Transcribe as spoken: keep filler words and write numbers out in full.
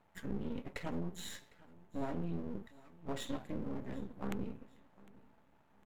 from the accounts lying was nothing more than money.